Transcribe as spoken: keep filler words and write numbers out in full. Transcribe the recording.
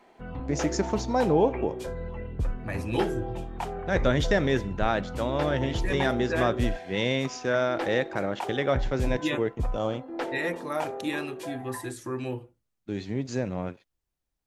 Pensei que você fosse mais novo, pô. Mais novo? Não, então a gente tem a mesma idade, então a gente tem, tem a mesma idade. Vivência. É, cara, eu acho que é legal a gente fazer network, então, hein? É, claro. Que ano que você se formou? dois mil e dezenove.